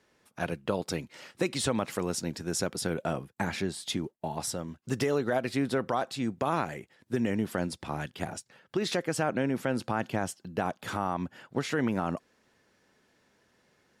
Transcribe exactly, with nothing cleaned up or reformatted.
at adulting. Thank you so much for listening to this episode of Ashes to Awesome. The Daily Gratitudes are brought to you by the No New Friends Podcast. Please check us out, no new friends podcast dot com. We're streaming on